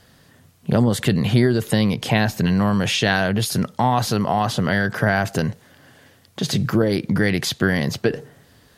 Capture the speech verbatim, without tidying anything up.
You almost couldn't hear the thing. It cast an enormous shadow. Just an awesome, awesome aircraft, and just a great, great experience. But